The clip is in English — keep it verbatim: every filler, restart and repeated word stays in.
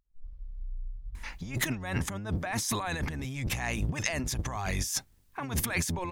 You can rent from the best lineup in the U K with Enterprise. And with flexible